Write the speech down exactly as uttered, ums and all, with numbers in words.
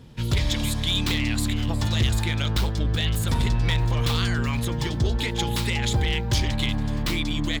Get your ski mask, a flask, and a couple bats of hitmen for hire on, so yo, we'll get your stash back. Check it, eighty